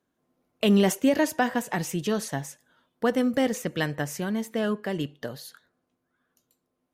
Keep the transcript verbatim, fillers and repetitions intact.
En las tierras bajas arcillosas pueden verse plantaciones de eucaliptos.